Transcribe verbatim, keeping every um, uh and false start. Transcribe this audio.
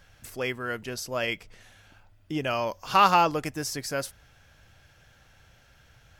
flavor of just like, you know, haha, look at this success.